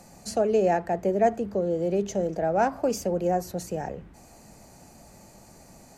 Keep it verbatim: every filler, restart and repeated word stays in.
Solea, catedrático de Derecho del Trabajo y Seguridad Social.